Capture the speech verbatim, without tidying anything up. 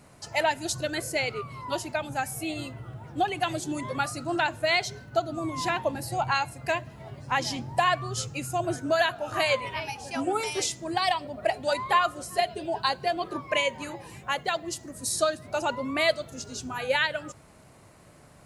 Ela viu estremecer. Nós ficamos assim, não ligamos muito, mas segunda vez todo mundo já começou a ficar agitados e fomos embora a correr. Muitos pularam do, do oitavo, sétimo até no outro prédio, até alguns professores por causa do medo, outros desmaiaram.